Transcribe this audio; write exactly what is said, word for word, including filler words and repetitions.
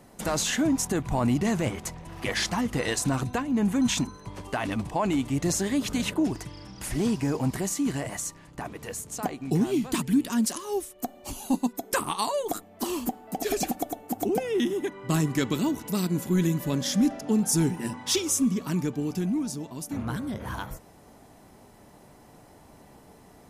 Das schönste Pony der Welt. Gestalte es nach deinen Wünschen. Deinem Pony geht es richtig gut. Pflege und dressiere es, damit es zeigen kann... Ui, da blüht eins auf. Da auch. Ui. Beim Gebrauchtwagenfrühling von Schmidt und Söhne schießen die Angebote nur so aus dem... Mangelhaft.